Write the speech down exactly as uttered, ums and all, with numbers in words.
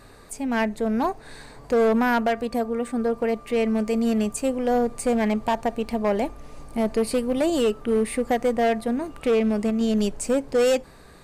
হচ্ছে মার জন্য। তো মা আবার পিঠাগুলো সুন্দর করে ট্রের মধ্যে নিয়ে নিচ্ছে, এগুলো হচ্ছে মানে পাতা পিঠা বলে, তো সেগুলোই একটু শুকাতে দেওয়ার জন্য ট্রের মধ্যে নিয়ে নিচ্ছে। তো